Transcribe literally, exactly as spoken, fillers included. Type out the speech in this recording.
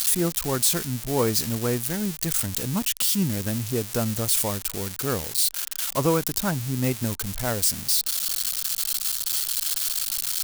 feel toward certain boys in a way very different and much keener than he had done thus far toward girls, although at the time he made no comparisons.